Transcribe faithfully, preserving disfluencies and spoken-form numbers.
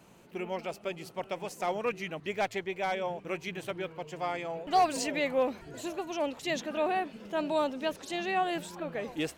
który można spędzić sportowo z całą rodziną. Biegacze biegają, rodziny sobie odpoczywają. Dobrze się biegło. Wszystko w porządku. Ciężko trochę. Tam było na tym piasku ciężej, ale wszystko okej. Okay. Jest